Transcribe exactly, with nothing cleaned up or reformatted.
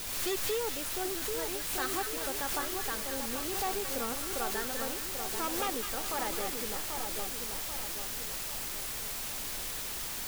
द्वितीय विश्वयुद्धରେ ସାହସିକତା ପାଇଁ ତାଙ୍କୁ ମିଲିଟାରୀ କ୍ରସ୍ ପ୍ରଦାନ କରି ସମ୍ମାନିତ କରାଯାଇଥିଲା।